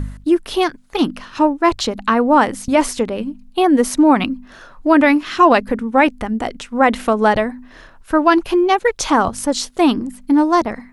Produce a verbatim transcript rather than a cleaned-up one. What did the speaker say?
You can't think how wretched I was yesterday and this morning, wondering how I could write them that dreadful letter, for one can never tell such things in a letter.